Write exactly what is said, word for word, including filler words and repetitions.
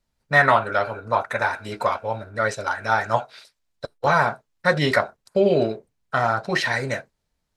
แน่นอนอยู่แล้วครับผมหลอดกระดาษดีกว่าเพราะว่ามันย่อยสลายได้เนาะแต่ว่าถ้าดีกับผู้อ่าผู้ใช้เนี่ย